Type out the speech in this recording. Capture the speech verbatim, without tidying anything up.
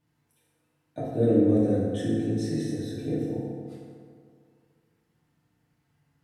I've got a more than two kid sisters to care for.